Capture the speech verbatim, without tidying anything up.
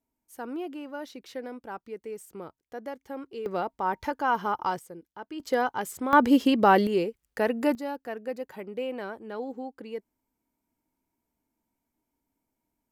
सम्यगेव शिक्षणं प्राप्यते स्म तदर्थम् एव पाठकाः आसन् अपि च अस्माभिः बाल्ये कर्गज कर्गजखण्डेन नौः क्रियते